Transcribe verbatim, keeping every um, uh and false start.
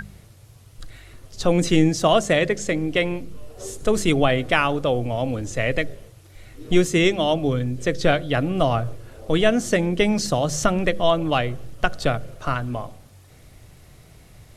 從前所寫的聖經都是為教導我們寫的，要使我們藉着忍耐和因聖經所生的安慰得着盼望。